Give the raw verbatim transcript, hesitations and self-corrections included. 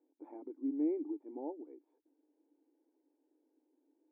The habit remained with him always.